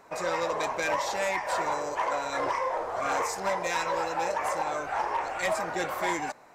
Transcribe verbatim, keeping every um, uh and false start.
into a little bit better shape. She'll um, uh, slim down a little bit, so uh, and some good food.